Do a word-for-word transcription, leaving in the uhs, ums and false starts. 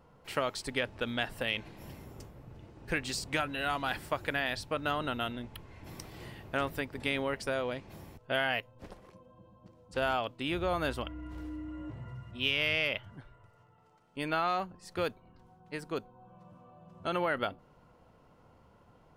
trucks to get the methane. Could have just gotten it on my fucking ass, but no, no, no, no. I don't think the game works that way. Alright. So, do you go on this one? Yeah. You know, it's good. It's good. Don't worry about it.